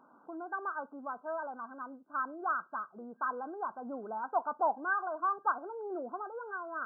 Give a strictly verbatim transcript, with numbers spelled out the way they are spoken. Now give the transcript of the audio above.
คุณไม่ต้องมาเอากิฟต์วอเชอร์อะไรมาทั้งนั้นฉันอยากจะรีฟันและไม่อยากจะอยู่แล้วสกปรกมากเลยห้องปล่อยให้มันมีหนูเข้ามาได้ยังไงอ่ะ